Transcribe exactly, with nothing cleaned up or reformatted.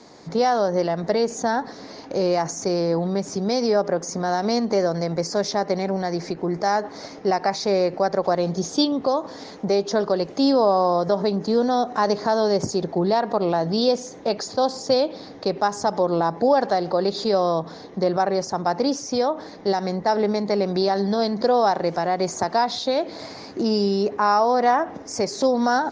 desde la empresa eh, hace un mes y medio aproximadamente, donde empezó ya a tener una dificultad la calle cuatrocientos cuarenta y cinco. De hecho, el colectivo doscientos veintiuno ha dejado de circular por la diez ex doce, que pasa por la puerta del colegio del barrio San Patricio. Lamentablemente el Envial no entró a reparar esa calle y ahora se suma